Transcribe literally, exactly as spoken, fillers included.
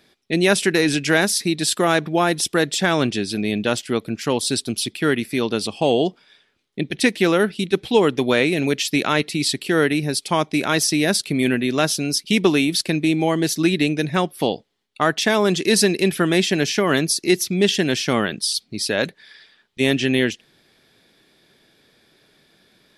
In yesterday's address, he described widespread challenges in the industrial control system security field as a whole. In particular, he deplored the way in which the I T security has taught the I C S community lessons he believes can be more misleading than helpful. Our challenge isn't information assurance, it's mission assurance, he said. The engineers